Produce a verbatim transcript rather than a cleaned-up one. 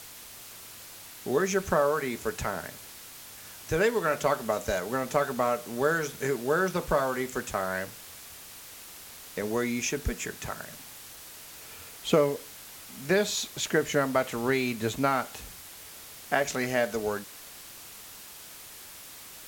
Where's your priority for time? Today we're going to talk about that. We're going to talk about where's where's the priority for time and where you should put your time. So this scripture I'm about to read does not actually have the word.